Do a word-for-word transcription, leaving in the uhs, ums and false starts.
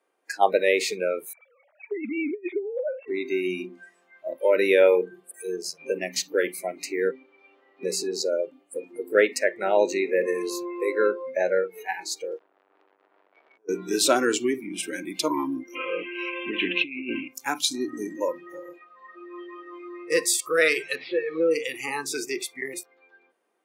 combination of three D uh, audio is the next great frontier. This is a, a great technology that is bigger, better, faster. The designers we've used, Randy Tom, uh, Richard King, absolutely love it. It's great. It, it really enhances the experience.